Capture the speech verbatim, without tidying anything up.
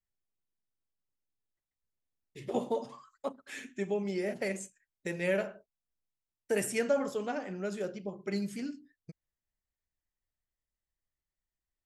Tipo, tipo, mi idea es tener trescientas personas en una ciudad tipo Springfield.